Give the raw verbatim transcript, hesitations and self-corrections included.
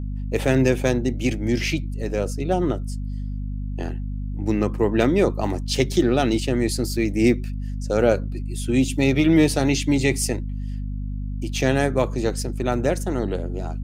efendi efendi bir mürşit edasıyla anlat. Yani bunda problem yok ama çekil lan içemiyorsun suyu deyip sonra suyu içmeyi bilmiyorsan içmeyeceksin. İçene bakacaksın filan dersen öyle ya